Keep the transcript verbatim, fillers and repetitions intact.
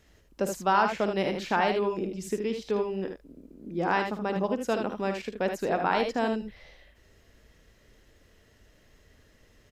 das war schon eine Entscheidung in diese Richtung, ja, einfach meinen Horizont noch mal ein Stück weit zu erweitern.